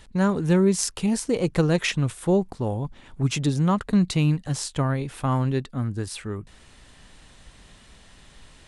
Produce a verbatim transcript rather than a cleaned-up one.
Now, there is scarcely a collection of folklore which does not contain a story founded on this root.